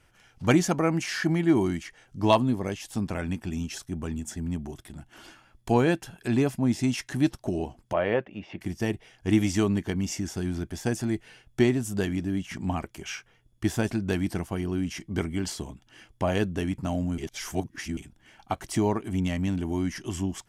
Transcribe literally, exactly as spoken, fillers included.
Борис Абрамович Шемелевич, главный врач Центральной клинической больницы имени Боткина. Поэт Лев Моисеевич Квитко, поэт и секретарь ревизионной комиссии Союза писателей Перец Давидович Маркиш, писатель Давид Рафаилович Бергельсон, поэт Давид Наумович Швокшин, актер Вениамин Львович Зуск,